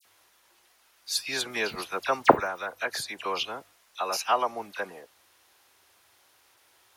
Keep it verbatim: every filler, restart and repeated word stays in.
Sis mesos de temporada exitosa a la Sala Muntaner.